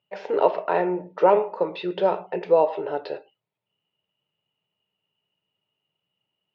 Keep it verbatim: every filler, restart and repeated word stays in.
Jackson auf einem Drumcomputer entworfen hatte.